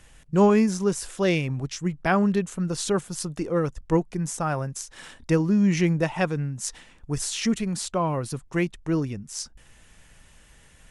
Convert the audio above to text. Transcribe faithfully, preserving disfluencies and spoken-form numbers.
Noiseless flame, which rebounded from the surface of the earth, broke in silence, deluging the heavens with shooting stars of great brilliance.